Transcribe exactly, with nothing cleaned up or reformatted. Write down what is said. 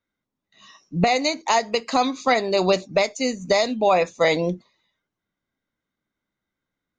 Bennett had become friendly with Betty's then-boyfriend,